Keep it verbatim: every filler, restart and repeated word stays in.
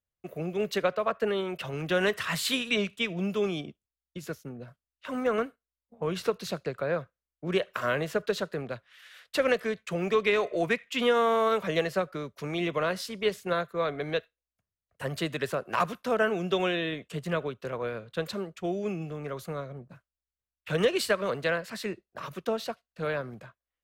공동체가 떠받드는 경전을 다시 읽기 운동이 있었습니다. 혁명은 어디서부터 시작될까요? 우리 안에서부터 시작됩니다. 최근에 그 종교개혁 오백 주년 관련해서 그 국민일보나 씨비에스나 그 몇몇 단체들에서 나부터라는 운동을 개진하고 있더라고요. 전 참 좋은 운동이라고 생각합니다. 변혁의 시작은 언제나 사실 나부터 시작되어야 합니다.